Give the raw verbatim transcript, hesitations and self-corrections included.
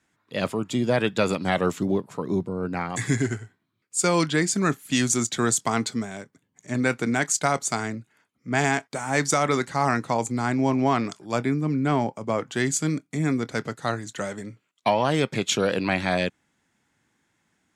ever do that. It doesn't matter if you work for Uber or not. So Jason refuses to respond to Matt. And at the next stop sign, Matt dives out of the car and calls nine one one, letting them know about Jason and the type of car he's driving. All I picture in my head